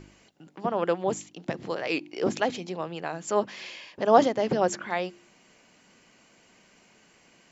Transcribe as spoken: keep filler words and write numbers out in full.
one of the most impactful, like it, it was life changing for me lah. So when I watched the entire film I was crying